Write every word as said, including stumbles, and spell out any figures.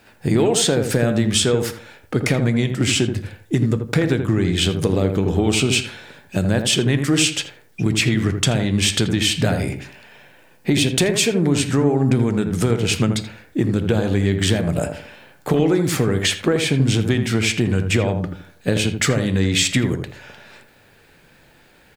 He also found himself becoming interested in the pedigrees of the local horses, and that's an interest which he retains to this day. His attention was drawn to an advertisement in the Daily Examiner, calling for expressions of interest in a job as a trainee steward.